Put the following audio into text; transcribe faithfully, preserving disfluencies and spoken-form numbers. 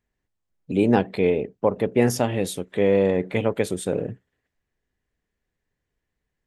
Lina, ¿qué, por qué piensas eso? ¿Qué, qué es lo que sucede?